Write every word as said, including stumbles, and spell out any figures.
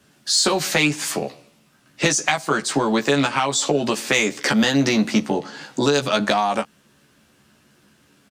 so faithful. His efforts were within the household of faith, commending people, live a God